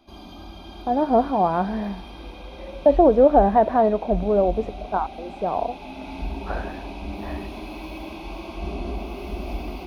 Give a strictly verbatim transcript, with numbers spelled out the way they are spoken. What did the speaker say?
啊，那很好啊。但是我就很害怕那种恐怖的，我不喜欢胆很小。